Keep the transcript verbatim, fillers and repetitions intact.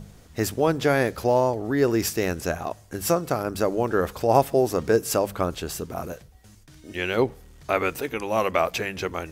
His one giant claw really stands out, and sometimes I wonder if Clawful's a bit self-conscious about it. You know, I've been thinking a lot about changing my